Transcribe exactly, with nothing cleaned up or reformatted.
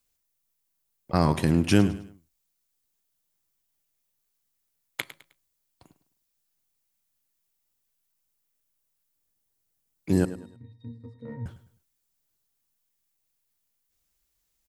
Ah, okay, im Gym. Ja. Richtig, das ist geil.